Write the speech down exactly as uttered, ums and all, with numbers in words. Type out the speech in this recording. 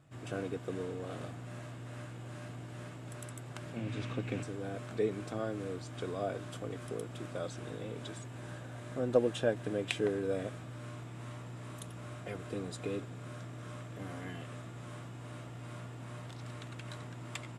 I'm trying to get the little, uh, and just click into that. Date and time is July twenty-fourth, two thousand eight. Just want to double check to make sure that everything is good.